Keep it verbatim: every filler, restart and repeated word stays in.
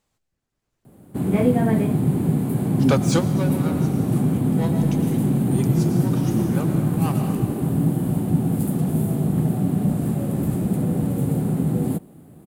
左側です。Stationseingang Regensburg Steuern.